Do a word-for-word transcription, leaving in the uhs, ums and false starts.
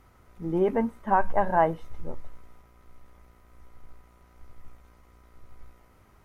Lebenstag erreicht wird.